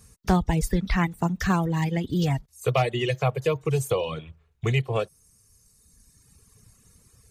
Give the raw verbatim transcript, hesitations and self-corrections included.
ต่อไปเชิญทานฟังข่าวรายละเอียดสบายดีแล้วครับพระเจ้าพุทธสอนมื้อนี้พอ